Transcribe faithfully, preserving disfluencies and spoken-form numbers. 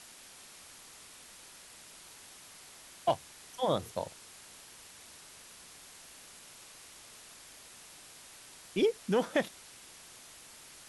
あ、そうなんですか？えどうやって